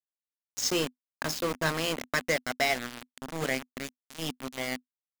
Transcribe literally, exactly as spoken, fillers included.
Sì, assolutamente. A parte, vabbè, la natura è incredibile.